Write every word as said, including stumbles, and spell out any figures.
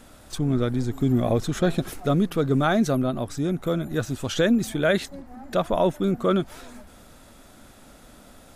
diese Kündigung auszusprechen, damit wir gemeinsam dann auch sehen können, erstens Verständnis vielleicht dafür aufbringen können,